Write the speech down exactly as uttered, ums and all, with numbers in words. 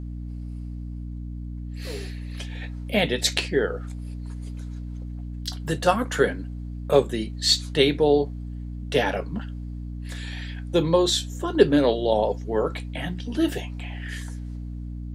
and its cure. The doctrine of the stable datum, the most fundamental law of work and living.